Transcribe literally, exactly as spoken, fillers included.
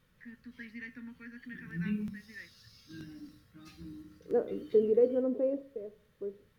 que tu tens direito a uma coisa que na realidade não tens direito. Não, tenho direito, mas não tenho acesso. Pois.